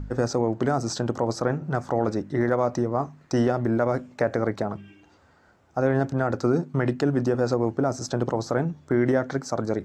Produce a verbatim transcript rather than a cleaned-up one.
വിദ്യാഭ്യാസ വകുപ്പിലെ assistant professor in nephrology Ezhava തീവ തീയ ബില്ലവ കാറ്റഗറിക്കാണ്. അത് കഴിഞ്ഞാൽ പിന്നെ അടുത്തത് മെഡിക്കൽ വിദ്യാഭ്യാസ വകുപ്പിൽ assistant professor in paediatric surgery